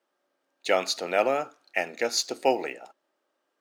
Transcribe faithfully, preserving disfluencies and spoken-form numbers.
Johnstonella angustifolia.